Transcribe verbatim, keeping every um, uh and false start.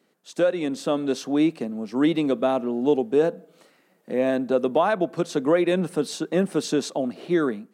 studying some this week and was reading about it a little bit. And uh, the Bible puts a great emphasis, emphasis on hearing.